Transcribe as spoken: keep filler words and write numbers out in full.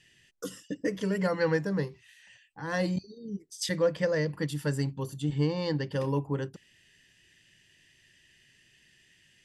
Que legal, minha mãe também. Aí chegou aquela época de fazer imposto de renda, aquela loucura